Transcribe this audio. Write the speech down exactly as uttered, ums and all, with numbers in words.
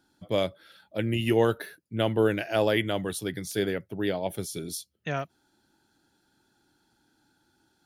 a, a New York number and an L A number so they can say they have three offices. Yeah.